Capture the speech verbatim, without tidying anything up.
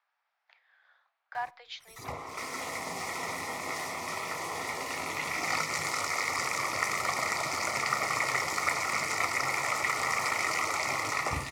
Карточный долг.